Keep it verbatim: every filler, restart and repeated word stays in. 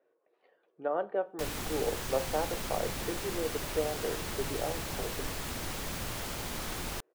Non-government schools must satisfy stipulated standards to be eligible to